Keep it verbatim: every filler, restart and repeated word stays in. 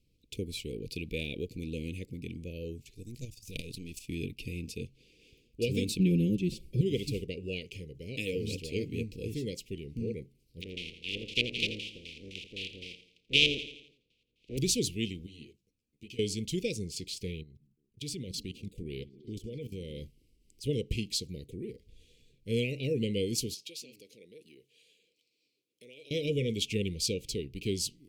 talk us through it. What's it about? What can we learn? How can we get involved? Because I think after today, there's going to be a few that are keen to, well, to learn some new analogies. I think we've got to talk about why it came about. Yeah, all that too. Yeah, please. I think that's pretty important. Mm. I mean, well, this was really weird because in two thousand sixteen, just in my speaking career, it was one of the it's one of the peaks of my career. And then I, I remember this was just after I kind of met you. And I, I went on this journey myself too, because